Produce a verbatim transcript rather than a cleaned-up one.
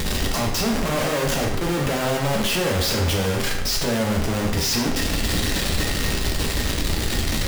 "I think my earth had put her down in that chair," said George, staring at the empty seat.